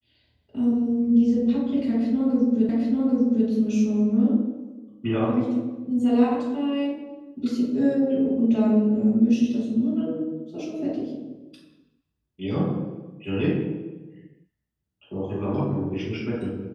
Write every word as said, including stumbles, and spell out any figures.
Ähm, diese Paprika-Knorr-Gewür Knorr-Gewürzmischung, ne? Da mache Ja. ich dann den Salat rein, 'n bisschen Öl und dann, äh, mische ich das um und dann ist das schon fertig. Ja, ja, ne? Kann auf jeden Fall machen, wird schon schmecken.